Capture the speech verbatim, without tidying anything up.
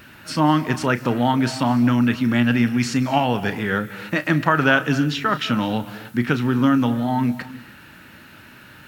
song. It's like the longest song known to humanity, and we sing all of it here. And part of that is instructional because we learn the long